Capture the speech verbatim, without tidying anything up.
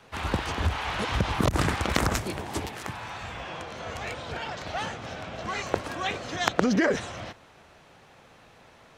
Let's get it.